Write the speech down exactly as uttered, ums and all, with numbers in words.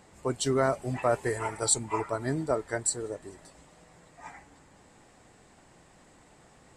Pot jugar un paper en el desenvolupament del càncer de pit.